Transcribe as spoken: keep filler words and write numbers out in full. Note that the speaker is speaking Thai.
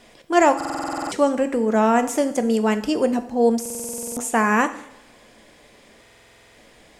เมื่อเราช่วงฤดูร้อนซึ่งจะมีวันที่อุณหภูมิองศา